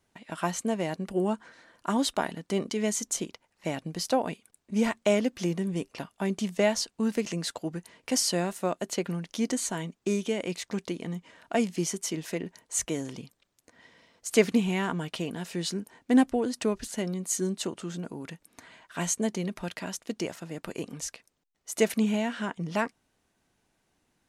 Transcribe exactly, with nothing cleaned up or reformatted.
og resten af verden bruger, afspejler den diversitet, verden består i. Vi har alle blinde vinkler, og en divers udviklingsgruppe kan sørge for, at teknologidesign ikke er ekskluderende og i visse tilfælde skadelig. Stephanie Hare er amerikaner af fødsel, men har boet i Storbritannien siden to tusind og otte. Resten af denne podcast vil derfor være på engelsk. Stephanie Hare har en lang